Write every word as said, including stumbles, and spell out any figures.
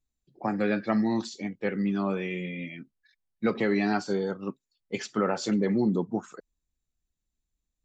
Cuando ya entramos en términos de lo que viene a ser exploración de mundo, puf,